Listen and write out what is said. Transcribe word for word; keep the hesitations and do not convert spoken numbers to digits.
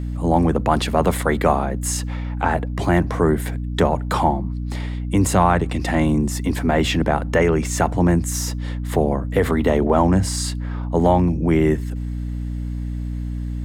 along with a bunch of other free guides at plant proof dot com. Inside, it contains information about daily supplements for everyday wellness, along with